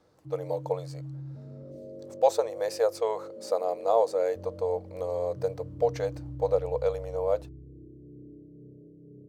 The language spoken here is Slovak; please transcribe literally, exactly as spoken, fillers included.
ktorý mal kolíziu. V posledných mesiacoch sa nám naozaj toto, tento počet podarilo eliminovať.